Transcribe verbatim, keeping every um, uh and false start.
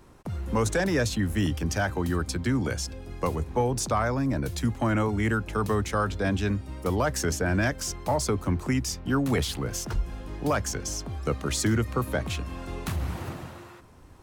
Most any S U V can tackle your to-do list, but with bold styling and a two point oh liter turbocharged engine, the Lexus N X also completes your wish list. Lexus, the pursuit of perfection.